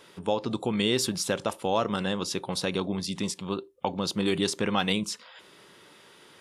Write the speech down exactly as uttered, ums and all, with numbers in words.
volta do começo, de certa forma, né? Você consegue alguns itens, que vo... algumas melhorias permanentes.